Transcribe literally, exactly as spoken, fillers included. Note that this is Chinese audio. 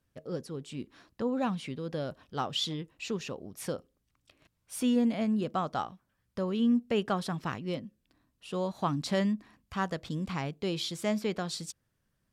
恶作剧，都让许多的老师束手无策。 C N N 也报道，抖音被告上法院，说谎称他的平台对十三岁到十七